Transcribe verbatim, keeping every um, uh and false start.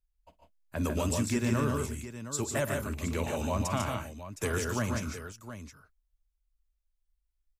And the ones you get in early, so everyone can go home on time. There's Grainger.